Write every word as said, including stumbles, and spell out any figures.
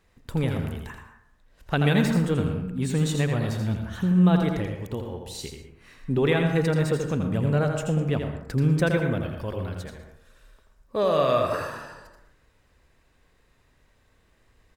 통해합니다. 반면에 삼조는 이순신에 관해서는 한마디 대꾸도 없이 노량해전에서 죽은 명나라 총병 등자령만을 거론하죠. 아...